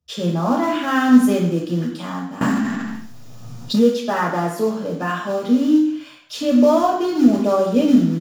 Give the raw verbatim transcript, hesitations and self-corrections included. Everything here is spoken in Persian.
کنار هم زندگی می‌کردند. یک بعد از ظهر بهاری که باد ملایمی